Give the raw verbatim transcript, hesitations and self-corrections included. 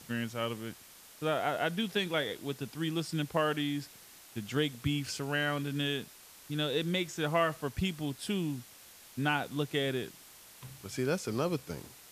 experience out of it. But I, I do think like with the three listening parties, the Drake beef surrounding it, you know, it makes it hard for people to not look at it. But see, that's another thing.